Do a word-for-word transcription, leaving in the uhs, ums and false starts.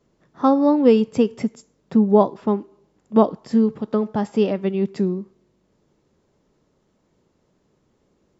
how long will it take to to walk from walk to Potong Pasir Avenue two